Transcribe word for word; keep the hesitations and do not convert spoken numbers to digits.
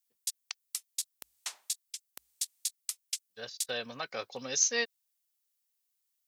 出したい。まあ、なんかこの エスエヌ